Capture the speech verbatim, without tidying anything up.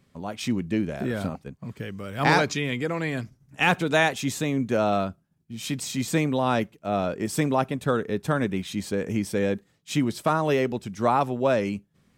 like she would do that yeah. or something. Okay, buddy. I'm going to let you in. Get on in. After that, she seemed uh, she she seemed like uh, it seemed like inter- eternity. She said he said she was finally able to drive away